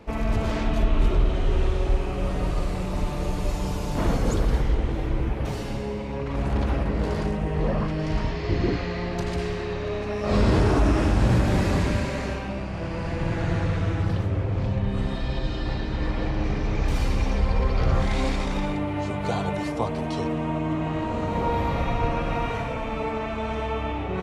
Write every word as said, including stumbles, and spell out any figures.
You gotta be fucking kidding.